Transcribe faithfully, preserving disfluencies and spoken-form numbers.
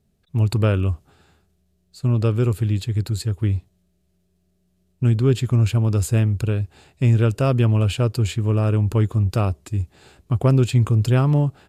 Molto bello. Sono davvero felice che tu sia qui. Noi due ci conosciamo da sempre e in realtà abbiamo lasciato scivolare un po' i contatti, ma quando ci incontriamo